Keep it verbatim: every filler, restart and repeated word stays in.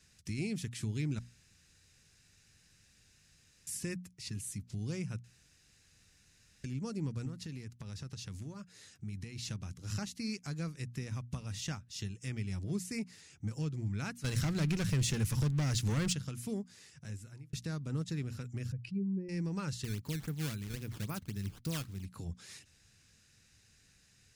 שקשורים לסט של סיפורי ה... ללמוד עם הבנות שלי את פרשת השבוע מדי שבת. רכשתי אגב את הפרשה של אמילי אמרוסי, מאוד מומלץ, ואני חייב להגיד לכם שלפחות בשבועיים שחלפו, אז אני ושתי הבנות שלי מחכים ממש כל שבוע לערב שבת כדי לפתוח ולקרוא.